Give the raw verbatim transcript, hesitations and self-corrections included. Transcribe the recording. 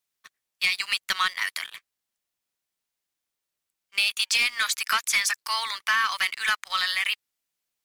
Jäi jumittamaan näytölle. Neiti Jen nosti katseensa koulun pääoven yläpuolelle